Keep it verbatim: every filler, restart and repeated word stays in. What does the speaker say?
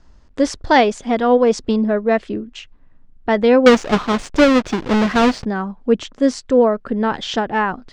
This place had always been her refuge, but there was a hostility in the house now which this door could not shut out.